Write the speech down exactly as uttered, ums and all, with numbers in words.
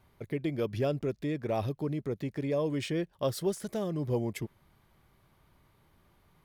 Marketing અભિયાન પ્રત્યે ગ્રાહકોની પ્રતિક્રિયાઓ વિશે અસ્વસ્થતા અનુભવું છું.